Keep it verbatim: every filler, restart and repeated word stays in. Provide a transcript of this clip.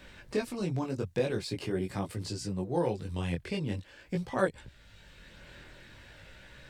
Definitely one of the better security conferences in the world, in my opinion, in part